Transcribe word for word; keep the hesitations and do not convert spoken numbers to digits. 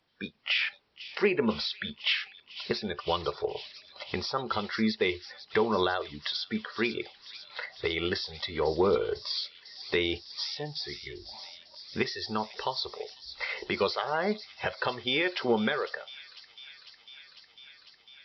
speech. Freedom of speech. Isn't it wonderful? In some countries, they don't allow you to speak freely. They listen to your words. They censor you. This is not possible, because I have come here to America.